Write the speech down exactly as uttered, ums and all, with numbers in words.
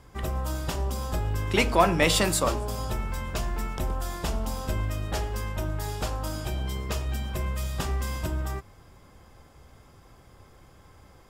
Click on Mesh and Solve.